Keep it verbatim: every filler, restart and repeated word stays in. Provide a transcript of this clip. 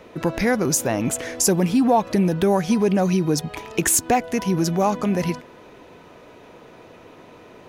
to prepare those things. So when he walked in the door, he would know he was expected, he was welcome, that he